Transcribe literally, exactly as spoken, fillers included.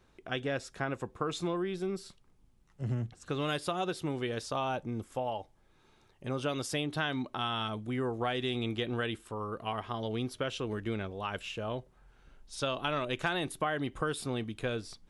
I guess, kind of for personal reasons. Mm-hmm. It's because when I saw this movie, I saw it in the fall. And it was around the same time uh, we were writing and getting ready for our Halloween special. We were doing a live show. So, I don't know. It kind of inspired me personally because